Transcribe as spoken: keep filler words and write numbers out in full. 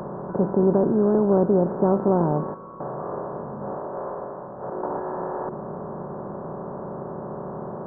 to see that you are worthy of self-love.